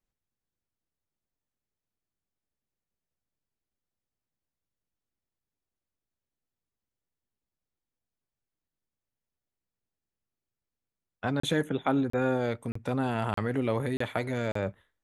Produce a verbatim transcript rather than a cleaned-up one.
انا شايف الحل ده كنت انا هعمله لو هي حاجة